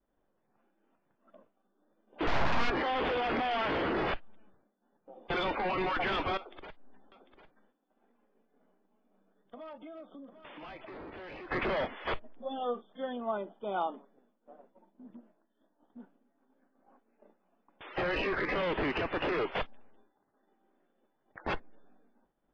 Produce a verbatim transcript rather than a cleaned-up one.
Gonna go for one more jump up. Come on, give us some... Mike, this is parachute control. Well, steering line's down. Parachute control to jump for two.